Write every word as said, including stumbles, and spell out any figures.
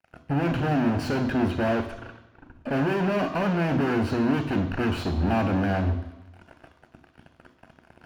He went home and said to his wife, "Aurora, our neighbor is a wicked person, not a man.